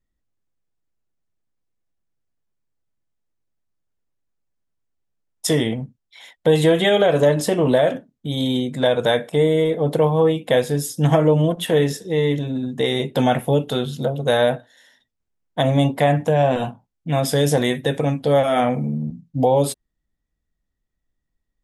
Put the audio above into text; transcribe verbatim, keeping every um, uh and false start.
Sí, pues yo llevo la verdad el celular y la verdad que otro hobby que a veces no hablo mucho es el de tomar fotos. La verdad, a mí me encanta, no sé, salir de pronto a un bosque